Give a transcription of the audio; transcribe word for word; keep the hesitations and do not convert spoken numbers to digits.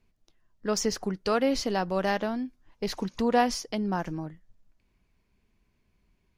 Los escultores elaboraron esculturas en mármol.